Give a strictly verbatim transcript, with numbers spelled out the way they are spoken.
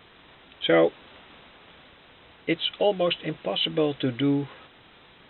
So it's almost impossible to do